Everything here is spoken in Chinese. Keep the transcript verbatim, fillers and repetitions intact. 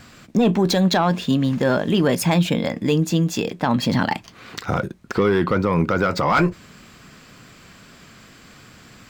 内部征召提名的立委参选人林金杰到我们线上来。好，各位观众大家早安。